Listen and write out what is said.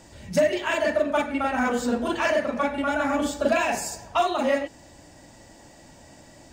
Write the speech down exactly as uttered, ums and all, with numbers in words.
Jadi ada tempat di mana harus lembut, ada tempat di mana harus tegas. Allah yang